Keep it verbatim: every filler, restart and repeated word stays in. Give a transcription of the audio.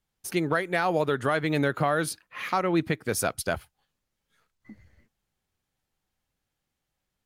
asking right now while they're driving in their cars, how do we pick this up, Steph?